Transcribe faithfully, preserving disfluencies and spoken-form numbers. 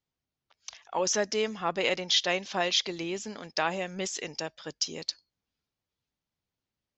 Außerdem habe er den Stein falsch gelesen und daher missinterpretiert.